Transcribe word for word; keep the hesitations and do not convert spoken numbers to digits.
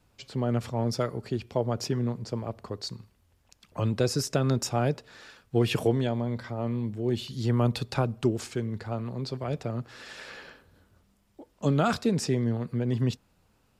zu meiner Frau und sage, okay, ich brauche mal zehn Minuten zum Abkotzen. Und das ist dann eine Zeit, wo ich rumjammern kann, wo ich jemanden total doof finden kann und so weiter. Und nach den zehn Minuten, wenn ich mich